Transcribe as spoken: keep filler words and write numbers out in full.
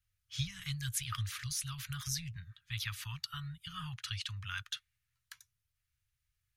Hier ändert sie ihren Flusslauf nach Süden, welcher fortan ihre Hauptrichtung bleibt.